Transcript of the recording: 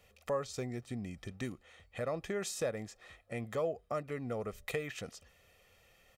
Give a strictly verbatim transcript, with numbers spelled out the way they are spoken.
first thing that you need to do. Head on to your settings and go under notifications.